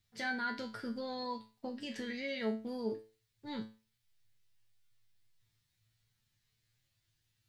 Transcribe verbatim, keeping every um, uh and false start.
진짜 나도 그거 거기 들리려고. 응.